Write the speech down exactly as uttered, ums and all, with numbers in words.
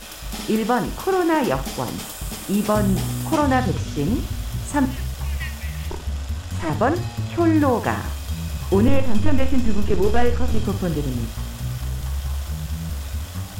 일 번 코로나 여권, 이 번 코로나 백신, 삼, 사 번 혈로가. 오늘 당첨되신 두 분께 모바일 커피 쿠폰 드립니다.